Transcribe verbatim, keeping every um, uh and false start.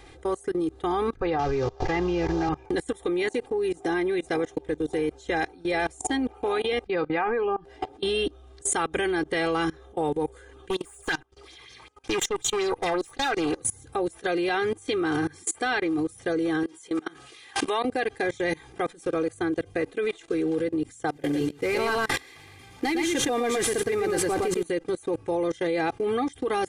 Poslednji tom pojavio premijerno na srpskom jeziku u izdanju izdavačkog preduzeća Jesen, koje je objavilo i sabrana dela ovog pisca. Pišući o Australiji, Australijancima, starim Australijancima, Vongar, kaže profesor Aleksandar Petrović, koji je urednik sabranih dela, najviše pomaže Srbima da shvati izuzetnost svog položaja u mnoštvu različitih